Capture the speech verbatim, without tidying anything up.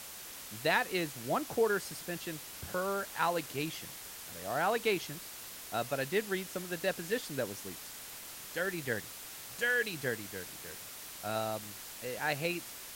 that is one quarter suspension per allegation. Now, they are allegations, uh, but I did read some of the deposition that was leaked. Dirty, dirty, dirty, dirty, dirty, dirty. Um, I hate